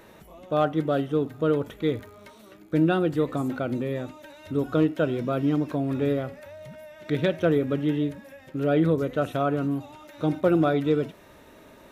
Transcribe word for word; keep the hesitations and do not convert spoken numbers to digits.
ਪਾਰਟੀਬਾਜ਼ੀ ਤੋਂ ਉੱਪਰ ਉੱਠ ਕੇ ਪਿੰਡਾਂ ਵਿੱਚ ਜੋ ਕੰਮ ਕਰਦੇ ਆ, ਲੋਕਾਂ ਦੀ ਧੜੇਬਾਜ਼ੀਆਂ ਮਕਾਉਂਦੇ ਆ। ਕਿਸੇ ਧੜੇਬਾਜ਼ੀ ਦੀ ਲੜਾਈ ਹੋਵੇ ਤਾਂ ਸਾਰਿਆਂ ਨੂੰ ਕੰਪਰਮਾਈਜ਼ ਦੇ ਵਿੱਚ